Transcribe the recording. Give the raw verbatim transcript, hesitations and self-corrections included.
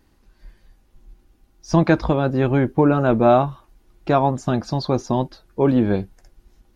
cent quatre-vingt-dix rue Paulin Labarre, quarante-cinq, cent soixante, Olivet